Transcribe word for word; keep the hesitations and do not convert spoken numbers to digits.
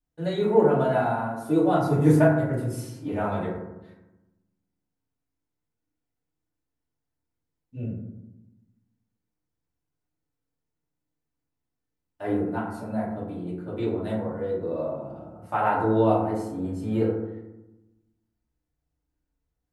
那一会儿什么的，随换随就在那边就骑上了就。嗯，哎呦，那现在可比可比我那会儿这个发达多，还洗衣机了。